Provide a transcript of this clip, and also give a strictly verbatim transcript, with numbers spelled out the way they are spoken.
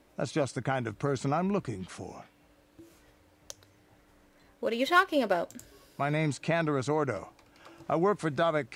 That's just the kind of person I'm looking for. What are you talking about? My name's Canderous Ordo. I work for Davik